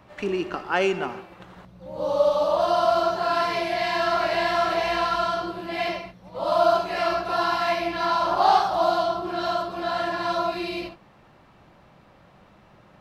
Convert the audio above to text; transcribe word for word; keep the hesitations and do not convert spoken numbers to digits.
pili ka aina.